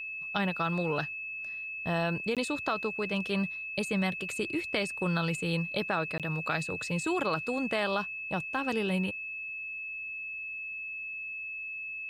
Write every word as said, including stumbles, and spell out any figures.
ainakaan mulle. Jenni suhtautuu kuitenkin esimerkiksi yhteiskunnallisiin epäoikeudenmukaisuuksiin suurella tunteella ja ottaa välillä niin